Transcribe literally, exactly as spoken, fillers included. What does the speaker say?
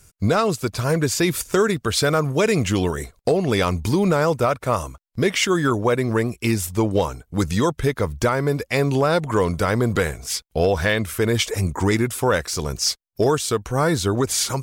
Now's the time to save thirty percent on wedding jewelry, only on Blue Nile dot com. Make sure your wedding ring is the one with your pick of diamond and lab-grown diamond bands, all hand-finished and graded for excellence. Or surprise her with something